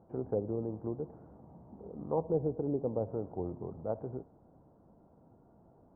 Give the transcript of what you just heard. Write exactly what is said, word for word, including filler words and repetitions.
everyone included, not necessarily compassionate cold code. That is